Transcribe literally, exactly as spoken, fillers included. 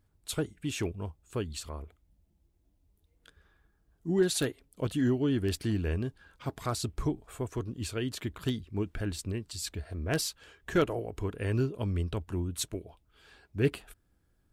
Tre visioner for Israel. U S A og de øvrige vestlige lande har presset på for at få den israelske krig mod palæstinensiske Hamas kørt over på et andet og mindre blodigt spor. Væk